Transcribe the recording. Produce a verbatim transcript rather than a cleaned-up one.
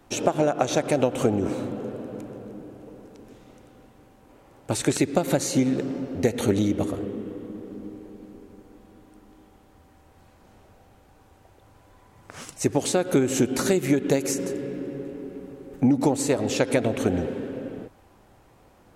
Je parle à chacun d'entre nous, parce que ce n'est pas facile d'être libre. C'est pour ça que ce très vieux texte nous concerne chacun d'entre nous.